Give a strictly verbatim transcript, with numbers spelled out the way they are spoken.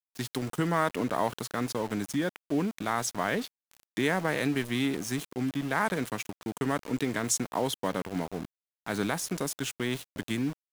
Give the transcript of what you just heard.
sich darum kümmert und auch das Ganze organisiert, und Lars Weich, der bei N B W sich um die Ladeinfrastruktur kümmert und den ganzen Ausbau da drumherum. Also lasst uns das Gespräch beginnen